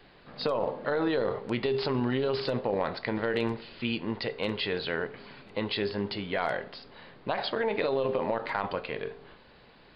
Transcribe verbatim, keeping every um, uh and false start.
So earlier we did some real simple ones, converting feet into inches or inches into yards. Next we're going to get a little bit more complicated.